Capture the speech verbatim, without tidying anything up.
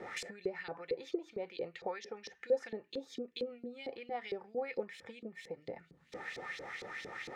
Gefühle habe oder ich nicht mehr die Enttäuschung spüre, sondern ich in mir innere Ruhe und Frieden finde.